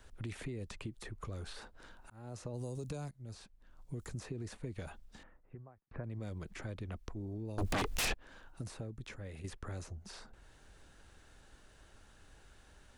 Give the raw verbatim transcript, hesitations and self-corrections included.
but he feared to keep too close, as although the darkness would conceal his figure, he might at any moment tread in a pool or ditch, and so betray his presence.